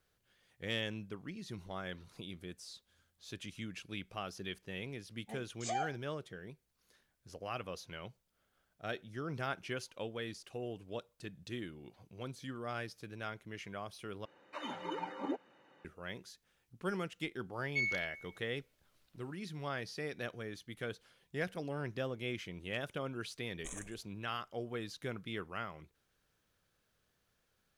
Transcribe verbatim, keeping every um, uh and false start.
And the reason why I believe it's such a hugely positive thing is because when you're in the military, as a lot of us know, uh, you're not just always told what to do. Once you rise to the non-commissioned officer level ranks, you pretty much get your brain back, okay? The reason why I say it that way is because you have to learn delegation. You have to understand it. You're just not always going to be around.